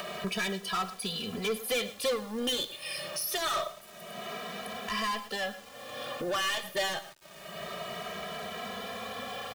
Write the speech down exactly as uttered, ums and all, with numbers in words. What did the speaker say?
I'm trying to talk to you. Listen to me. So, I have to wise up.